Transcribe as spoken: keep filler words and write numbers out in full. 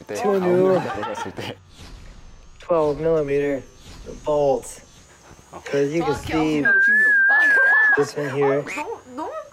twelve millimeter bolts, because you can see this one here.